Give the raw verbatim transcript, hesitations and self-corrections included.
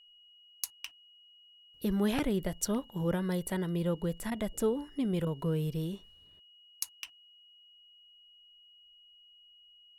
ĩmwe harĩ ithatũ kũhũra maita na mĩrongo ĩtandatũ nĩ mĩrongo ĩrĩ.